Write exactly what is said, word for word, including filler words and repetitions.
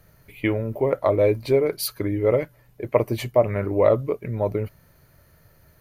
chiunque a leggere, scrivere e partecipare nel web in modo informato.